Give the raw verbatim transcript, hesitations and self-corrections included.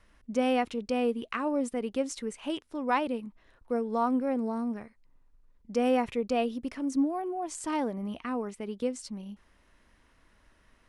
Day after day, the hours that he gives to his hateful writing grow longer and longer. Day after day, he becomes more and more silent in the hours that he gives to me.